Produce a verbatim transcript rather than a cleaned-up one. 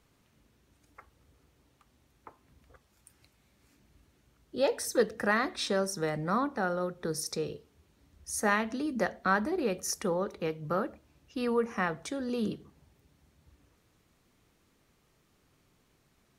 Eggs with cracked shells were not allowed to stay. Sadly, the other eggs told Egbert he would have to leave.